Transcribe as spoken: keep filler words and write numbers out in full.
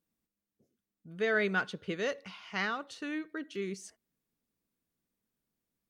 Very much a pivot. How to reduce